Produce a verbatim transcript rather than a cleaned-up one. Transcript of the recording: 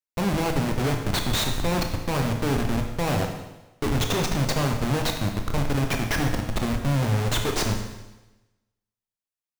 Arriving at the office was surprised to find the building on fire. It was just in time to rescue the confidential trooper between Eno and Switzer.